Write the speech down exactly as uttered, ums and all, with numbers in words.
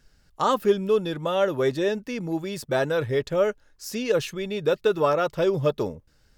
આ ફિલ્મનું નિર્માણ વૈજયંતી મૂવીઝ બેનર હેઠળ સી. અશ્વિની દત્ત દ્વારા થયું હતું.